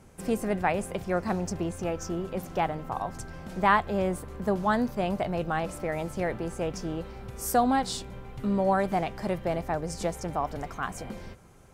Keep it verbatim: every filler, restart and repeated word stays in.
Piece of advice if you're coming to B C I T is get involved. That is the one thing that made my experience here at B C I T so much more than it could have been if I was just involved in the classroom.